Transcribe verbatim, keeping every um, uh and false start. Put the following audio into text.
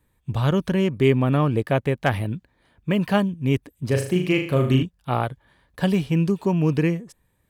ᱵᱷᱟᱨᱚᱛ ᱨᱮ ᱵᱮᱼᱢᱟᱱᱟᱣ ᱞᱮᱠᱟᱛᱮ ᱛᱟᱦᱮᱱ, ᱢᱮᱱᱠᱷᱟᱱ ᱱᱤᱛ ᱡᱟᱹᱥᱛᱤ ᱜᱮ ᱠᱟᱹᱣᱰᱤ ᱟᱨ ᱠᱷᱟᱹᱞᱤ ᱦᱤᱱᱫᱩ ᱠᱚ ᱢᱩᱫᱽᱨᱮ